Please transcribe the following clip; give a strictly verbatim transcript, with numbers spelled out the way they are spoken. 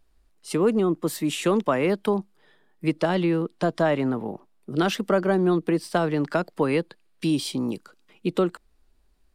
Сегодня он посвящен поэту Виталию Татаринову. В нашей программе он представлен как поэт-песенник. И только